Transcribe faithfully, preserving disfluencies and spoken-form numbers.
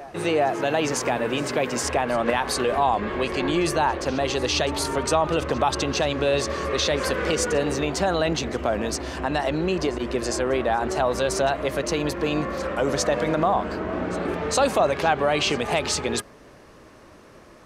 The, uh, the laser scanner, the integrated scanner on the Absolute arm, we can use that to measure the shapes, for example, of combustion chambers, the shapes of pistons and internal engine components, and that immediately gives us a readout and tells us uh, if a team's been overstepping the mark. So far, the collaboration with Hexagon has